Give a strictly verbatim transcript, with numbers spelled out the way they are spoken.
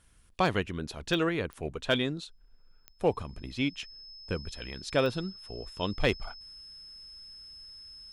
five regiments artillery at four battalions, four companies each, the battalion skeleton, fourth on paper.